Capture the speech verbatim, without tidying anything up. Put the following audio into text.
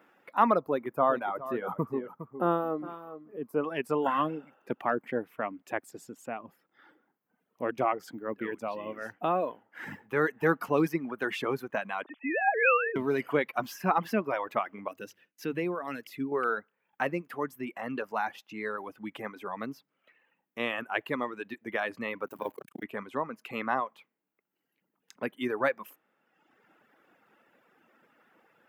I'm gonna play guitar, play now, guitar too. now too. um, it's a it's a long departure from Texas's South, or Dogs Can Grow Beards oh, all over. Oh, they're they're closing with their shows with that now. Did you see that? Really, really quick. I'm so I'm so glad we're talking about this. So they were on a tour, I think towards the end of last year with We Came as Romans, and I can't remember the the guy's name, but the vocalist of We Came as Romans came out like either right before.